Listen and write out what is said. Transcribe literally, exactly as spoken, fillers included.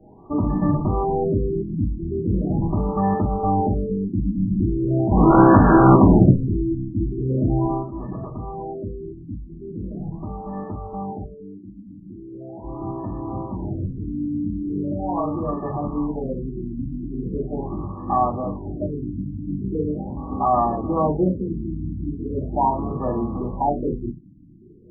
Uh, you know, this is the time where you have to